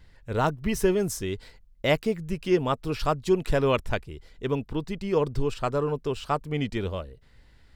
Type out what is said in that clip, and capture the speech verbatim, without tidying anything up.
Rugby সেভেন্সে একেক দিকে মাত্র সাত জন খেলোয়াড় থাকে এবং প্রতিটি অর্ধ সাধারণত সাত মিনিটের হয়।